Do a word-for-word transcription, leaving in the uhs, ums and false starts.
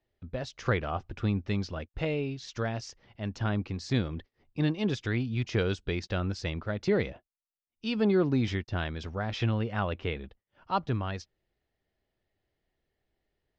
The best trade-off between things like pay, stress, and time consumed in an industry you chose based on the same criteria. Even your leisure time is rationally allocated, optimized